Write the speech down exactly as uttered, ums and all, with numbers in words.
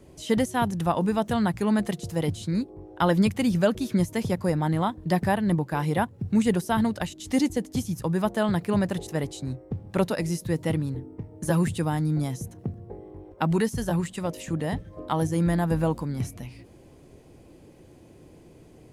šedesát dva obyvatel na kilometr čtvereční, ale v některých velkých městech, jako je Manila, Dakar nebo Káhira, může dosáhnout až čtyřicet tisíc obyvatel na kilometr čtvereční. Proto existuje termín zahušťování měst. A bude se zahušťovat všude, ale zejména ve velkoměstech.